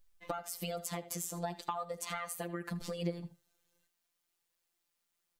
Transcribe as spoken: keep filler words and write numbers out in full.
Box field type to select all the tasks that were completed.